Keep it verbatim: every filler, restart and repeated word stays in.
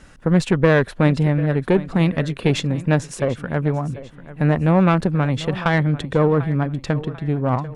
For Mister Bear explained to him that a good plain education is necessary for everyone, and that no amount of money should hire him to go where he might be tempted to do wrong.